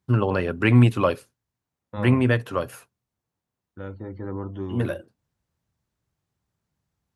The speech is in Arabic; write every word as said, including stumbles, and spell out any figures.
من الأغنية Bring me to life. Bring اه. me back to life. لا كده كده برضو. من